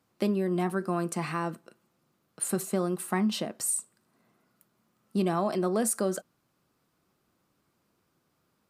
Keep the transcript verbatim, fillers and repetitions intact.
then you're never going to have fulfilling friendships. You know, and the list goes